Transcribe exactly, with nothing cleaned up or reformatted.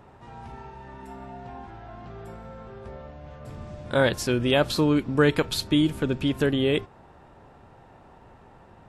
Alright, so the absolute breakup speed for the P thirty-eight.